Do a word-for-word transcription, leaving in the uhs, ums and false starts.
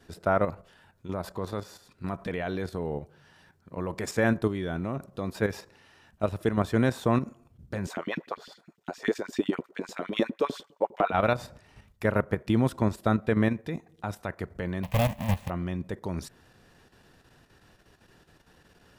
estar las cosas materiales o, o lo que sea en tu vida, ¿no? Entonces, las afirmaciones son pensamientos, así de sencillo, pensamientos o palabras que repetimos constantemente hasta que penetran nuestra mente consciente.